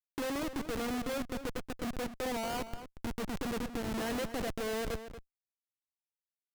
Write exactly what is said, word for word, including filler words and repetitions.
Esperando que se presente a disposición de los tribunales para poder